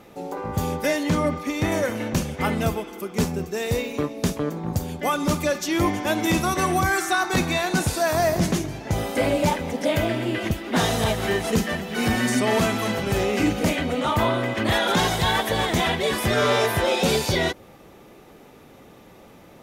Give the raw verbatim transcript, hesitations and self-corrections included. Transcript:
Then you appear, I never forget the day. One look at you, and these are the words I began to say. Day after day, my life is incomplete. So incomplete. You came along, now I've got to have you so sweet.